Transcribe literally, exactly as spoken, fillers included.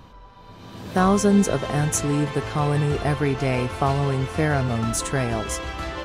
Thousands of ants leave the colony every day following pheromones trails.